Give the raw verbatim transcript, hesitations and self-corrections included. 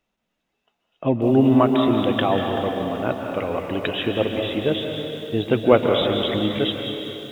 El volum màxim de caldo recomanat per a l'aplicació d'herbicides és de quatre-cents litres